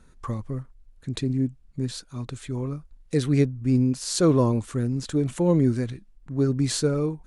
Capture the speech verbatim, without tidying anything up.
proper, continued Miss Altifiorla, as we had been so long friends, to inform you that it will be so,